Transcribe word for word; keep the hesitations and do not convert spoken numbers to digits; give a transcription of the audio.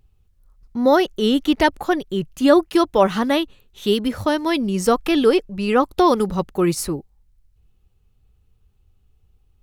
মই এই কিতাপখন এতিয়াও কিয় পঢ়া নাই সেই বিষয়ে মই নিজকে লৈ বিৰক্ত অনুভৱ কৰিছোঁ।